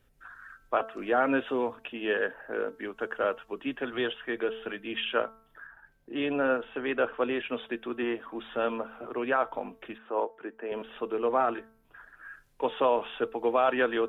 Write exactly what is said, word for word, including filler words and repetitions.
patru Janezu, ki je bil takrat voditelj verskega središča, in seveda hvaležnosti tudi vsem rojakom, ki so pri tem sodelovali. Ko so se pogovarjali o